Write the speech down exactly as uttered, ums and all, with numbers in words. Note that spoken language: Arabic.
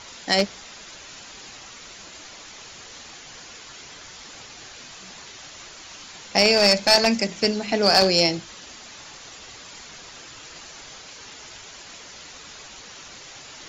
اهي ايوه، هي فعلا كانت فيلم حلو قوي يعني.